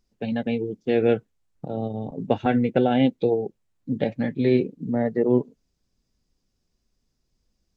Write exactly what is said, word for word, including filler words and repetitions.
कहीं ना कहीं वो उससे अगर अ, बाहर निकल आए तो डेफिनेटली मैं जरूर।